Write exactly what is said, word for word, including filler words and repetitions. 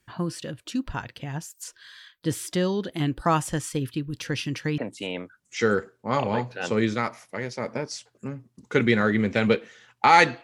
host of two podcasts, Distilled and Process Safety with Trish and Tracy. Team. Sure. Wow. Well, like so he's not, I guess not, that's, could be an argument then, but I